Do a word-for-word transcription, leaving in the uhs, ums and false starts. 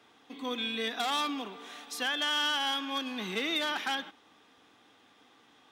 كل أمر سلام هي حتى